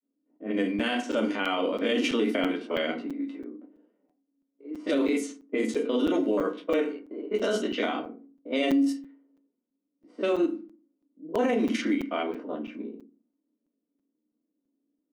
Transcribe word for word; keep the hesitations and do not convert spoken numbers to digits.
And then that somehow eventually found its way onto YouTube. So it's it's a little warped, but it does the job. And so what I'm intrigued by with lunch meat